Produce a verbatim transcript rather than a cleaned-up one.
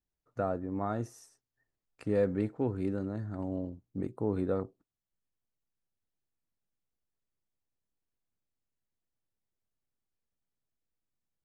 Verdade, mas que é bem corrida, né? É um bem corrida.